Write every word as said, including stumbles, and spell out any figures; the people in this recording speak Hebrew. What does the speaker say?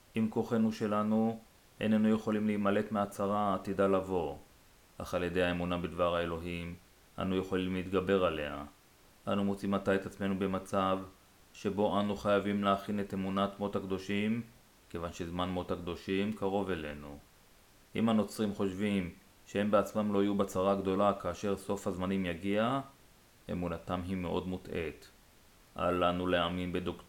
עם כוחנו שלנו איננו יכולים להימלט מהצרה העתידה לבוא, אך על ידי האמונה בדבר האלוהים אנו יכולים להתגבר עליה. אנו מוצאים עתה את עצמנו במצב שבו אנו חייבים להכין את אמונת מות הקדושים, כיוון שזמן מות הקדושים קרוב אלינו. אם הנוצרים חושבים שהם בעצמם לא יהיו בצרה גדולה כאשר סוף הזמנים יגיע, אמונתם היא מאוד מוטעית. אל לנו להאמין בדוקטרינות